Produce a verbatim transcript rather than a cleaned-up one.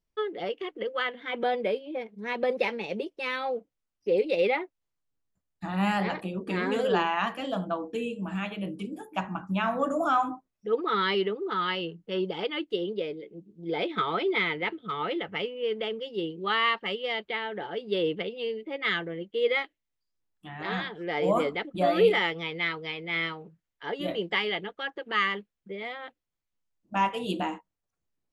để khách để qua hai bên, để hai bên cha mẹ biết nhau, kiểu vậy đó. À, là kiểu kiểu ừ. như là cái lần đầu tiên mà hai gia đình chính thức gặp mặt nhau đó, đúng không? Đúng rồi, đúng rồi. Thì để nói chuyện về lễ hỏi nè, đám hỏi là phải đem cái gì qua, phải trao đổi gì, phải như thế nào rồi này kia đó. À, đó, rồi ủa, đám cưới vậy... là ngày nào ngày nào. Ở dưới vậy... miền Tây là nó có tới ba ba cái gì bà?